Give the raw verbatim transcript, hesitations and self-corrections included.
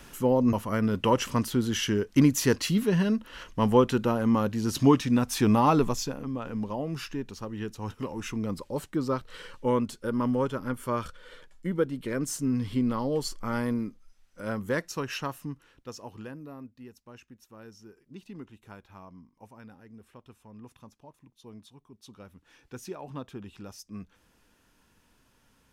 worden auf eine deutsch-französische Initiative hin. Man wollte da immer dieses Multinationale, was ja immer im Raum steht, das habe ich jetzt heute, glaube ich, schon ganz oft gesagt, und äh, man wollte einfach über die Grenzen hinaus ein äh, Werkzeug schaffen, das auch Ländern, die jetzt beispielsweise nicht die Möglichkeit haben, auf eine eigene Flotte von Lufttransportflugzeugen zurückzugreifen, dass sie auch natürlich Lasten